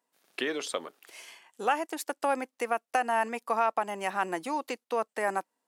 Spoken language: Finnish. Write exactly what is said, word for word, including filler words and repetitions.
Kiitos samoin. Lähetystä toimittivat tänään Mikko Haapanen ja Hanna Juuti, tuottajana